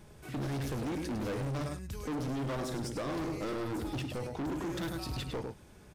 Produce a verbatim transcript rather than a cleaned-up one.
Vielleicht verliebt in Reinbach und mir war es ganz klar, äh, ich brauche Kundenkontakt, ich brauche